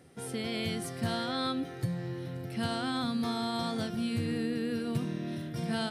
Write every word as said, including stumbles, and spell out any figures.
Says come, come all of you.